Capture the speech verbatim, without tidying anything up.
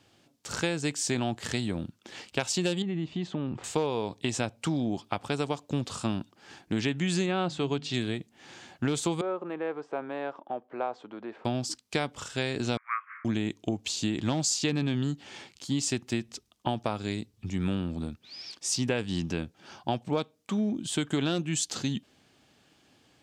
Très excellent crayon. Car si David édifie son fort et sa tour après avoir contraint le Jébuséen à se retirer, le Sauveur n'élève sa mère en place de défense qu'après avoir foulé aux pieds l'ancien ennemi qui s'était emparé du monde. Si David emploie tout ce que l'industrie